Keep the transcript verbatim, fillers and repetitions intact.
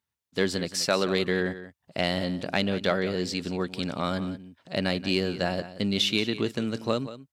there's an accelerator, and I know Daria is even working on an idea that initiated within the club.